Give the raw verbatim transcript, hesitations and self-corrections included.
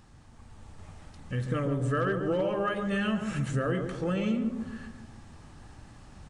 And it's going to look very raw right now, very plain.